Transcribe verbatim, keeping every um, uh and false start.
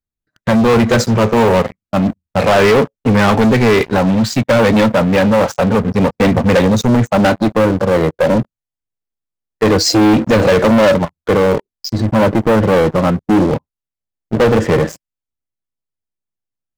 escuchando ahorita hace un rato la, la radio y me he dado cuenta que la música ha venido cambiando bastante en los últimos tiempos. Mira, yo no soy muy fanático del reggaetón, pero sí, del reggaetón moderno, pero sí soy fanático del reggaetón antiguo. ¿Tú cuál prefieres?